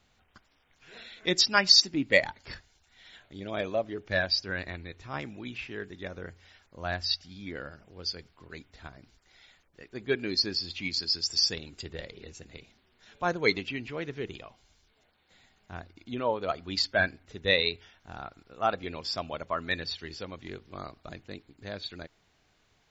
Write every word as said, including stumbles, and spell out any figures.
It's nice to be back. You know, I love your pastor, and the time we shared together last year was a great time. The good news is, is Jesus is the same today, isn't he? By the way, did you enjoy the video? Uh, you know, we spent today, uh, a lot of you know somewhat of our ministry. Some of you, uh, I think, Pastor and I